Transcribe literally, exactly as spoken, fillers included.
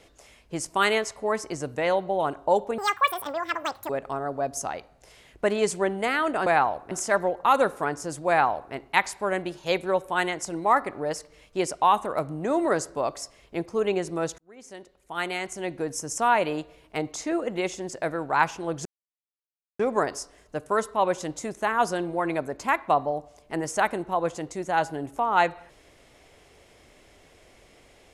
His finance course is available on Open Courses, and we will have a link to it on our website. But he is renowned on well in several other fronts as well. An expert on behavioral finance and market risk, he is author of numerous books, including his most recent Finance in a Good Society and two editions of Irrational Exuberance, the first published in two thousand, Warning of the Tech Bubble, and the second published in two thousand five,